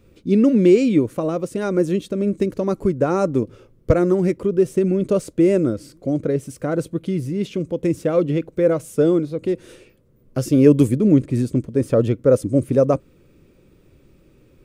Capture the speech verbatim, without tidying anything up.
E no meio falava assim, ah, mas a gente também tem que tomar cuidado para não recrudescer muito as penas contra esses caras, porque existe um potencial de recuperação, não sei o quê. Assim, eu duvido muito que exista um potencial de recuperação. Bom, filha da